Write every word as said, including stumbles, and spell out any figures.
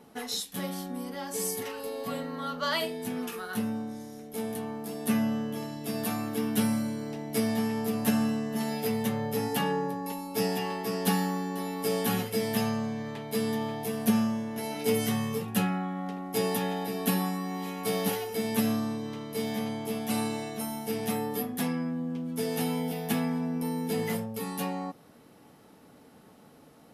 Versprich mir, dass du immer weitermachst.